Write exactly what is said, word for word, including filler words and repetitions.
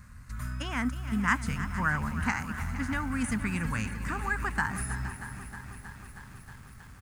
And a matching four oh one k. There's no reason for you to wait. Come work with us.